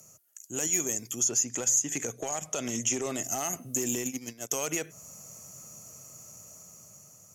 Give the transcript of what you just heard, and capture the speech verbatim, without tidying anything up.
La Juventus si classifica quarta nel girone A delle eliminatorie